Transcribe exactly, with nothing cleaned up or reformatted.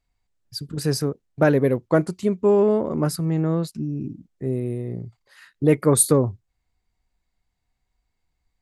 Es un proceso. Vale, pero ¿cuánto tiempo más o menos l- eh, le costó?